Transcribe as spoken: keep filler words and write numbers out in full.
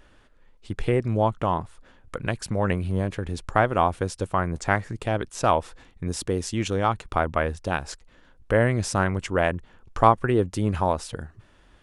He paid and walked off, but next morning he entered his private office to find the taxicab itself in the space usually occupied by his desk, bearing a sign which read, "Property of Dean Hollister."